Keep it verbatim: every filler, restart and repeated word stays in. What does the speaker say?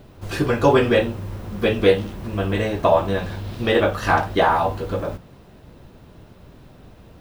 คือมันก็เว้นเว้นเว้นเว้นมันไม่ได้ต่อเนื่องไม่ได้แบบขาดยาวเกี่ยวกับแบบ